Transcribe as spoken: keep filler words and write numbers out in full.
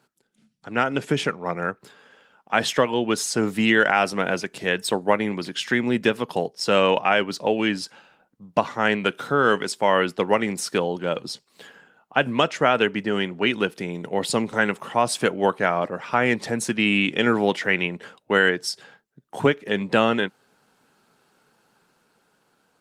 I'm not an efficient runner. I struggled with severe asthma as a kid, so running was extremely difficult. So I was always behind the curve as far as the running skill goes. I'd much rather be doing weightlifting or some kind of CrossFit workout or high intensity interval training where it's quick and done. And